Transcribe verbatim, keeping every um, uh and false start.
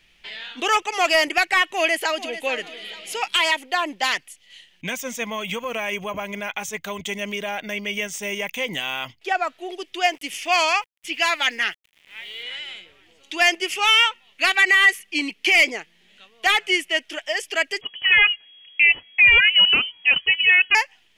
Mburuko mogendi bakakole sawo chukole. So I have done that. Nasansemo yoborai bwabangina ase county Nyamira na imeyense ya Kenya. Kia bakungu twenty-four ti governor. twenty-four governors in Kenya. That is the strategic